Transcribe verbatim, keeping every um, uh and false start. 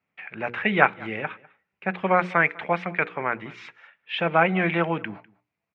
La Treillardière, quatre-vingt-cinq trois cent quatre-vingt-dix Chavagnes-les-Redoux